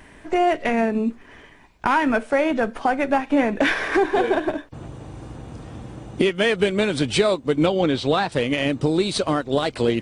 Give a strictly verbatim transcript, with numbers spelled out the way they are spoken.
it, and I'm afraid to plug it back in. It may have been meant as a joke, but no one is laughing, and police aren't likely